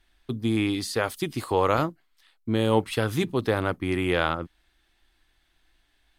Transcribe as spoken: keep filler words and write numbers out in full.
ότι σε αυτή τη χώρα με οποιαδήποτε αναπηρία